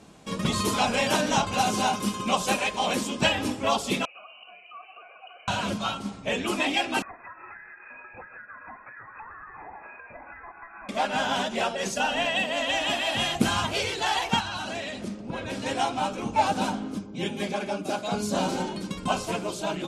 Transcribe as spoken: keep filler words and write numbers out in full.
Ni su carrera en la plaza, no se recoge en su templo, sino el lunes y el martes. Canalla de saetas ilegales, mueren de la madrugada, y el de garganta cansada, hacia el Rosario.